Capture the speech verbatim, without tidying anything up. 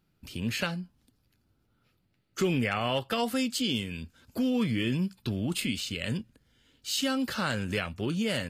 庭山。众鸟高飞尽，孤云独去闲。相看两不厌，